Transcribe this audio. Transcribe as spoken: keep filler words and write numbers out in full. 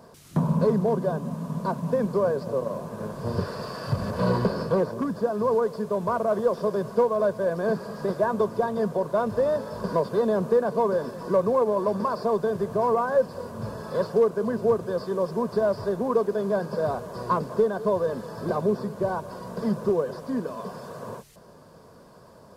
Hey Morgan, atento a esto. Escucha el nuevo éxito más rabioso de toda la F M. Pegando caña importante, nos viene Antena Joven. Lo nuevo, lo más auténtico, right? Es fuerte, muy fuerte. Si lo escuchas, seguro que te engancha. Antena Joven, la música y tu estilo.